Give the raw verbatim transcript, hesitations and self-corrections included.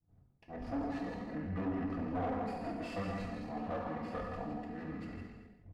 To a full extent, the ability to work with the senses will have an effect on the community.